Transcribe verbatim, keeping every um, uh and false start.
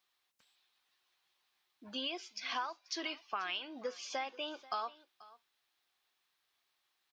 These help to define the setting of